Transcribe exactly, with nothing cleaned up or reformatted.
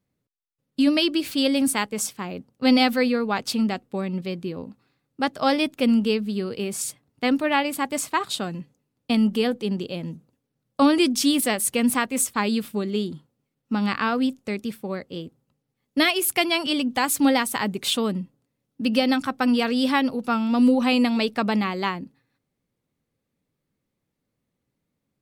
You may be feeling satisfied whenever you're watching that porn video, but all it can give you is temporary satisfaction and guilt in the end. Only Jesus can satisfy you fully. Mga Awit thirty-four eight. Nais kanyang iligtas mula sa adiksyon, bigyan ng kapangyarihan upang mamuhay ng may kabanalan.